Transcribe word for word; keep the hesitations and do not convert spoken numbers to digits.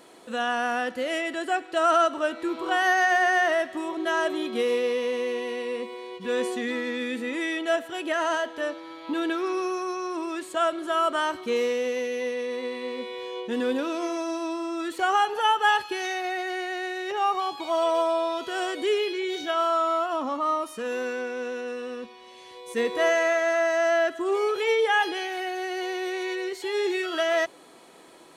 vingt-deux octobre tout prêt pour naviguer. Dessus une frégate, nous nous sommes embarqués. Nous nous sommes embarqués en prompte diligence. C'était pour y aller sur les